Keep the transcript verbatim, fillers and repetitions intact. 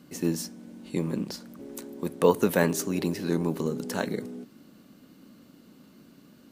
is humans, with both events leading to the removal of the tiger.